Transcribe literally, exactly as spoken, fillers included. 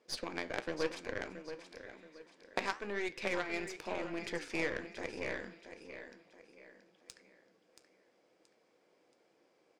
one I've ever lived through. I happened to read Kay Ryan's poem Winter Fear that year.